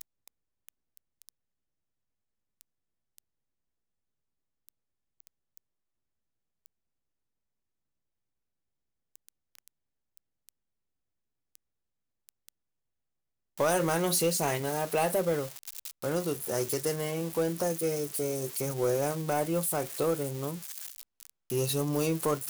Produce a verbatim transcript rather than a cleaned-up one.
Pues hermano, sí, esa vaina da plata, pero bueno, tú, hay que tener en cuenta que, que, que juegan varios factores, ¿no? Y eso es muy importante.